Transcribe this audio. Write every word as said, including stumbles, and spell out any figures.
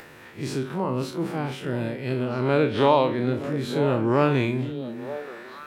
he said, come on, let's go faster. And I, and I'm at a jog, and then pretty soon I'm running.